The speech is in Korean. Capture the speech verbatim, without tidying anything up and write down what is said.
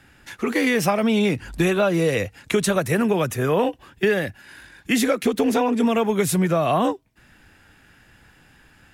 그렇게 예, 사람이 뇌가 예, 교차가 되는 것 같아요. 예, 이 시각 교통 상황 좀 알아보겠습니다.